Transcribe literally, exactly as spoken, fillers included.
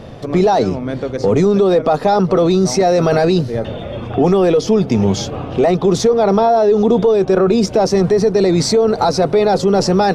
Pilay, oriundo de Paján, provincia de Manabí. Uno de los últimos, la incursión armada de un grupo de terroristas en T C Televisión hace apenas una semana.